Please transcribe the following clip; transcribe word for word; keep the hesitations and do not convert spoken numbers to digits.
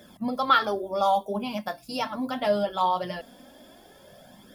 มึงก็มาลงรอกูเนี่ยไงแต่เที่ยงแล้วมึงก็เดินรอไปเลย